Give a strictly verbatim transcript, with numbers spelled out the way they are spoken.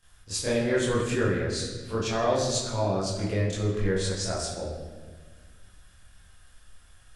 The Spaniards were furious, for Charles's cause began to appear successful.